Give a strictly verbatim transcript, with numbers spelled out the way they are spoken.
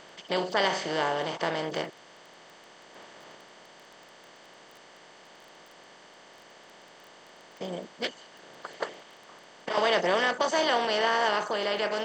Me gusta la ciudad, honestamente. No, bueno, pero una cosa es la humedad abajo del aire acondicionado.